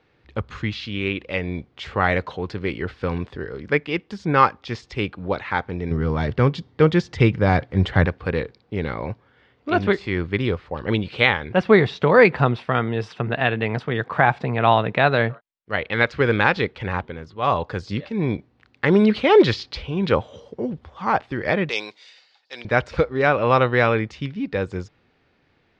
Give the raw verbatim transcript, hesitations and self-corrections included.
appreciate and try to cultivate your film through. Like, it does not just take what happened in real life. Don't don't just take that and try to put it, you know, well, into where, video form. I mean, you can. That's where your story comes from, is from the editing. That's where you're crafting it all together. Right, and that's where the magic can happen as well, because you yeah. can, I mean, you can just change a whole plot through editing, and that's what real, a lot of reality T V does, is